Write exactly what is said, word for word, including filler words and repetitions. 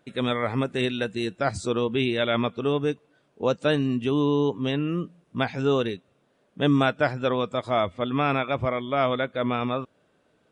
min rahmatihi allati tahsuru bihi ala matlubik wa tanju min mahdhurik mimma tahdhar wa takhaf fal mana ghafara Allahu laka ma